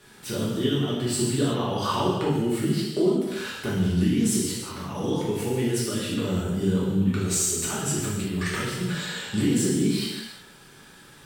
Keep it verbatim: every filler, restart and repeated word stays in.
Ehrenamtlich sowie aber auch hauptberuflich, und dann lese ich aber auch, bevor wir jetzt gleich über, über das Tagesevangelium sprechen, lese ich